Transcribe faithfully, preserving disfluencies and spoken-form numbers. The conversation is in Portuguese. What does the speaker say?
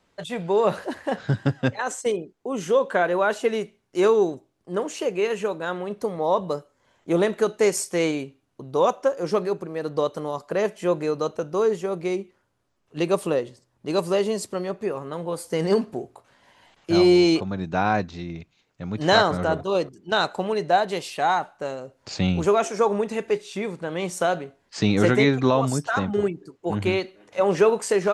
De boa. É assim, o jogo, cara, eu acho ele. Eu não cheguei a jogar muito MOBA. Eu lembro que eu testei o Dota. Eu joguei o primeiro Dota no Warcraft, joguei o Dota dois, joguei League of Legends. League of Legends pra mim é o pior, não gostei nem um pouco. Não, E. comunidade é muito fraco, Não, né, o tá jogo? doido? Não, a comunidade é chata. O Sim, jogo, eu acho o jogo muito repetitivo também, sabe? sim, eu Você tem joguei que LoL há muito gostar tempo. muito, Uhum. porque é um jogo que você joga